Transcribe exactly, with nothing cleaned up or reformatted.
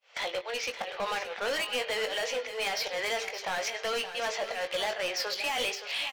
alcalde municipal Juan Manuel Rodríguez debido a las intimidaciones de las que estaba siendo víctimas a través de las redes sociales.